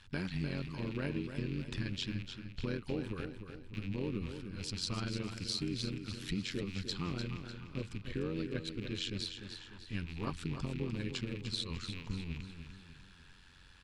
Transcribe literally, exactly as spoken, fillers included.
that had already in intention played over it, the motive as a side of the season, a feature of the time, of the purely expeditious and rough and tumble nature of the social groove.